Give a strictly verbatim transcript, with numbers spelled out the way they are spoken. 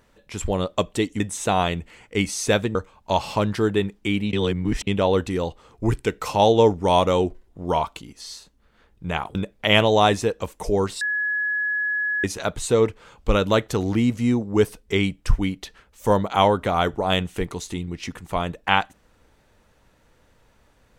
Just want to update you, did sign a seven-year, one hundred eighty million dollars deal with the Colorado Rockies. Now, analyze it, of course, this episode, but I'd like to leave you with a tweet from our guy, Ryan Finkelstein, which you can find at